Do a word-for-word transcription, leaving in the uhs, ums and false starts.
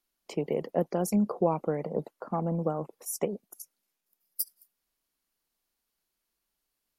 constituted a dozen cooperative Commonwealth states.